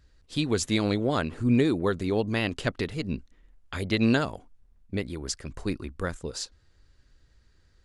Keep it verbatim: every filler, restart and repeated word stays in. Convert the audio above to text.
He was the only one who knew where the old man kept it hidden. I didn't know. Mitya was completely breathless.